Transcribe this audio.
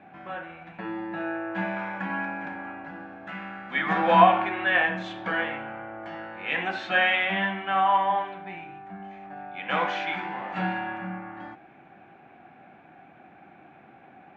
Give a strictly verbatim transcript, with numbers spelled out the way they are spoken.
We were walking that spring in the sand on the beach. You know she was